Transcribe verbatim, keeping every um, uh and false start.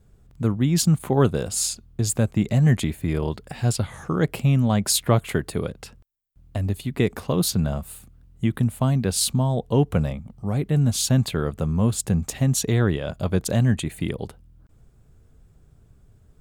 The reason for this is that the energy field has a hurricane-like structure to it, and if you get close enough, you can find a small opening right in the center of the most intense area of its energy field.